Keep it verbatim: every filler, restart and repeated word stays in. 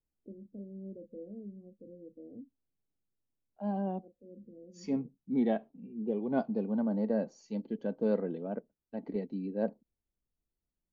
¿Te gusta algún europeo, algún autor europeo? Ah, Aparte del que me has dicho. siem- mira, de alguna, de alguna manera siempre trato de relevar la creatividad